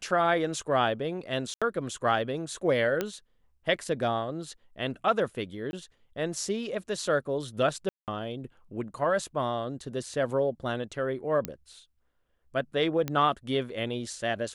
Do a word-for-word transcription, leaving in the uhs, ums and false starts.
try inscribing and circumscribing squares, hexagons, and other figures, and see if the circles thus defined would correspond to the several planetary orbits. But they would not give any satisfactory